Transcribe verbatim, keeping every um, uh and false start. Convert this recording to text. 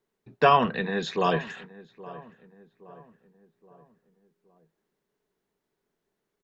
down in his life.